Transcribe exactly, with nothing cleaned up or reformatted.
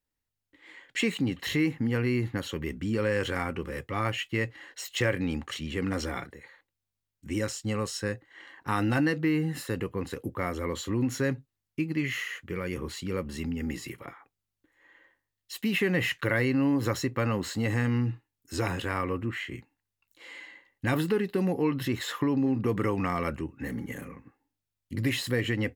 Všichni tři měli na sobě bílé řádové pláště s černým křížem na zádech. Vyjasnilo se a na nebi se dokonce ukázalo slunce, i když byla jeho síla v zimě mizivá. Spíše než krajinu zasypanou sněhem zahřálo duši. Navzdory tomu Oldřich z Chlumu dobrou náladu neměl. Když své ženě